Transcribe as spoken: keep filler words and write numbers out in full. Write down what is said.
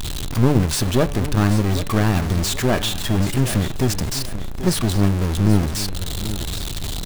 Move subjective time that is grabbed and stretched to an infinite distance. This was one of those moments.